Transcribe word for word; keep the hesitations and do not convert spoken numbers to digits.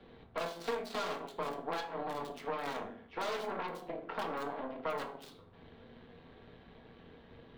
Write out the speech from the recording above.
That's two types, both wet and most dry. Dry is the most becoming and develops